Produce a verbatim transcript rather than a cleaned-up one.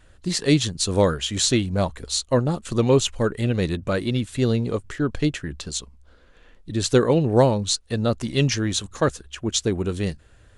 These agents of ours, you see, Malchus, are not for the most part animated by any feeling of pure patriotism. It is their own wrongs and not the injuries of Carthage which they would avenge.